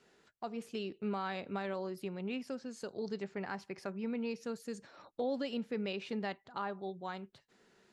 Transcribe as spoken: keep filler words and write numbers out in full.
obviously my my role is human resources, so all the different aspects of human resources, all the information that I will want